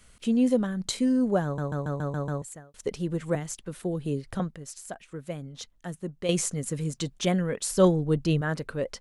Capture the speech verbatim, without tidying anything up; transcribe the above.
She knew the man too well that he would rest before he had compassed such revenge as the baseness of his degenerate soul would deem adequate.